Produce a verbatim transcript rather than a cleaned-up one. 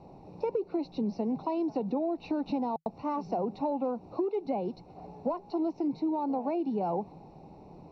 Debbie Christensen claims a Door church in El Paso told her who to date, what to listen to on the radio,